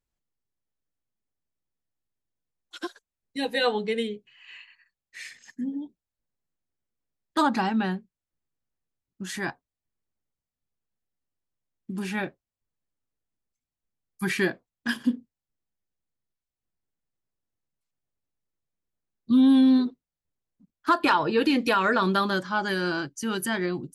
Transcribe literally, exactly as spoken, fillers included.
要不要我给你？嗯，大宅门不是，不是，不是。嗯，他吊有点吊儿郎当的，他的就在人物